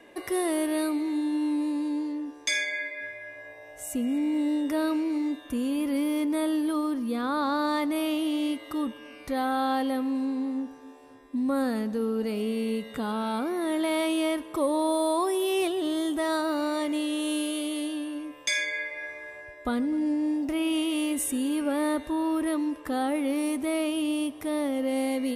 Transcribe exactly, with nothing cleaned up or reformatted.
சிங்கம் திருநல்லூர் யானை குற்றாலம் மதுரை காளையர் கோயில்தானே பன்றி சிவபுரம் கழுதை கரவி